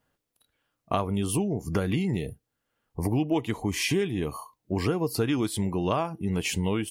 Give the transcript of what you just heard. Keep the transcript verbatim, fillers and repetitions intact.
А внизу, в долине, в глубоких ущельях, уже воцарилась мгла и ночной